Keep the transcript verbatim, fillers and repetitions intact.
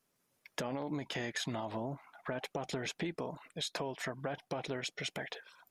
Donald McCaig's novel "Rhett Butler's People" is told from Rhett Butler's perspective.